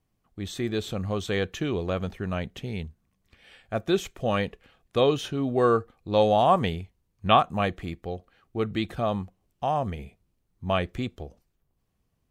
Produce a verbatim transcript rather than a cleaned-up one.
We see this in Hosea two, eleven through nineteen. At this point, those who were Lo Ami, not my people, would become Ami, my people.